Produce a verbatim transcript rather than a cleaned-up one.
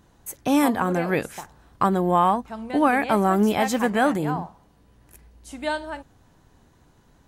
and on the roof, on the wall, or along the edge of a building.